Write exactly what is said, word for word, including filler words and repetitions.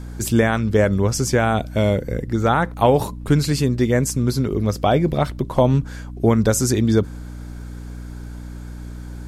lernen werden. Du hast es ja äh, gesagt, auch künstliche Intelligenzen müssen irgendwas beigebracht bekommen und das ist eben dieser